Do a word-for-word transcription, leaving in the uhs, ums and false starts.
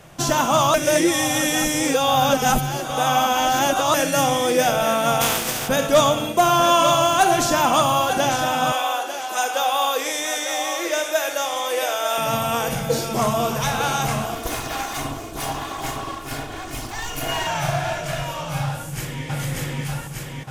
شهاده‌ای رفتن ولایت به دنبال شهادت فدایی ولایت مادر